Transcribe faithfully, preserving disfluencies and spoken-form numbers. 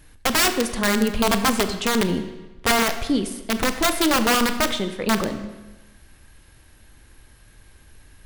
About this time he paid a visit to Germany, then at peace and professing a warm affection for England.